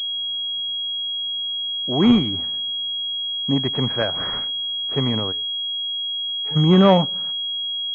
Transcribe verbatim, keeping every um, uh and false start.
We need to confess communally. Communal